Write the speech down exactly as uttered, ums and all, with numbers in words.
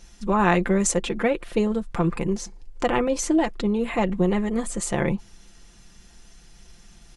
That's why I grow such a great field of pumpkins, that I may select a new head whenever necessary.